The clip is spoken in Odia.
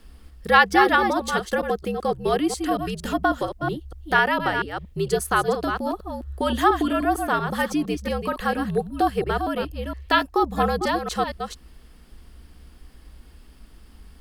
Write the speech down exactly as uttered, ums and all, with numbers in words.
ରାଜାରାମ ଛତ୍ରପତିଙ୍କ ବରିଷ୍ଠ ବିଧବା ପତ୍ନୀ ତାରାବାଈ ନିଜ ସାବତ ପୁଅ କୋଲ୍ହାପୁରର ସାମ୍ଭାଜୀ ଦ୍ୱିତୀୟଙ୍କ ଠାରୁ ମୁକ୍ତ ହେବା ପରେ ତାଙ୍କ ଭଣଜା ଛ